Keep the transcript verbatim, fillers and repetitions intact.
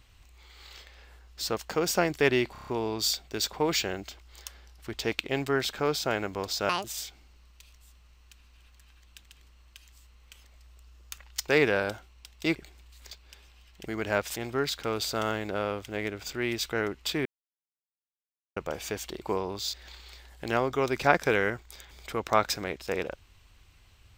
So if cosine theta equals this quotient, if we take inverse cosine on both sides, theta equals, we would have the inverse cosine of negative three square root two by fifty equals, and now we'll go to the calculator to approximate theta.